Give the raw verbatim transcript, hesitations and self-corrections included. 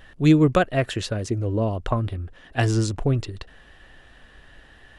We were but exercising the law upon him, as is appointed.